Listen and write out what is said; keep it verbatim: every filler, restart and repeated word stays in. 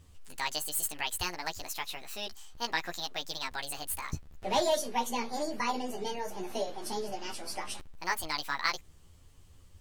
The digestive system breaks down the molecular structure of the food, and by cooking it, we're giving our bodies a head start. The radiation breaks down any vitamins and minerals in the food and changes their natural structure. A nineteen ninety-five article